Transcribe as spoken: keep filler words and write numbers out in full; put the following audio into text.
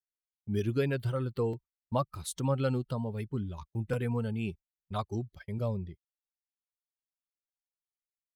మెరుగైన ధరలతో మా కస్టమర్లను తమ వైపు లాక్కుంటారేమోనని నాకు భయంగా ఉంది.